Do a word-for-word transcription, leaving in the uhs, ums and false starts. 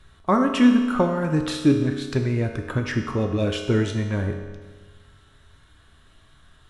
Aren't you the car that stood next to me at the country club last Thursday night?